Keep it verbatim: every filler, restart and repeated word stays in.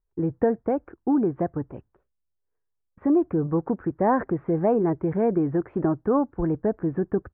les Toltecs ou les Zapothèques. Ce n'est que beaucoup plus tard que s'éveille l'intérêt des Occidentaux pour les peuples autochtones.